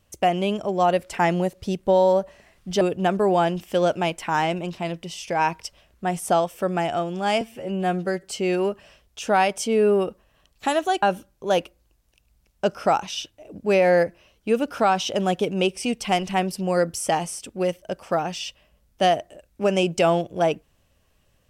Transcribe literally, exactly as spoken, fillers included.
spending a lot of time with people. Just, number one, fill up my time and kind of distract myself from my own life. And number two, try to kind of like have like a crush where you have a crush and like it makes you ten times more obsessed with a crush that when they don't like